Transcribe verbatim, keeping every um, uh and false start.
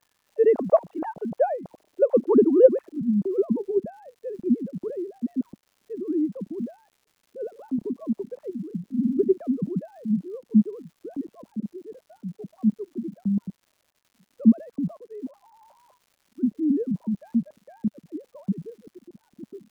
จะได้คำตอบที่น่าสนใจแล้วก็พูดได้ทุกเรื่องเดี๋ยวเราก็พูดได้เศรษฐกิจนี่จะพูดได้อยู่แล้วแน่นอนเทคโนโลยีก็พูดได้และหลังๆคุณก็พูดได้อีกด้วยพฤติกรรมก็พูดได้หรือว่าผมจะว่าเรื่องที่ชอบอ่านหนังสือที่ต่างๆพวกความสุขพฤติกรรมมันก็ไม่ได้คำตอบตัวเองว่ามันคือเรื่องของการจัดการทรัพยากรในเชิงประสิทธิภาพที่สุด